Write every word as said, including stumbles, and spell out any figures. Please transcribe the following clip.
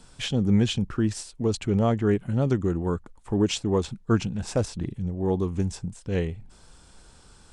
The mission of the mission priests was to inaugurate another good work for which there was an urgent necessity in the world of Vincent's day.